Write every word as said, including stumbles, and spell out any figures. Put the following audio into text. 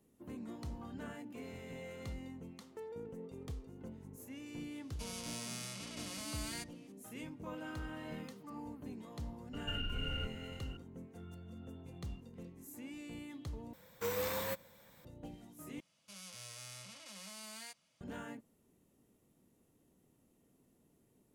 Simple life, moving on again. Simple, simple life.